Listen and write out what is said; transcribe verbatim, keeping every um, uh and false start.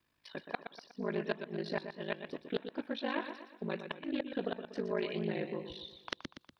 gekapt, worden de, de zaden recht op plekken verzaagd om uiteindelijk gebruikt te worden in meubels.